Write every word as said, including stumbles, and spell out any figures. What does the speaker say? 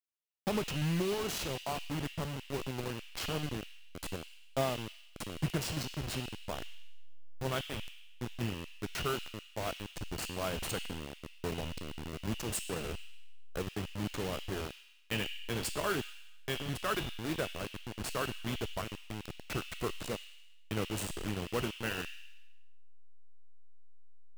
how much more so ought we to come before the Lord trembling, um, because he's a consuming fire. When I think you know, the church was brought into this life secularly for a long time, you know, neutral square, everything's neutral out here, and it and it started, and we started to read that, right? We started redefining things in the church first. So, you know, this is, you know, what is marriage?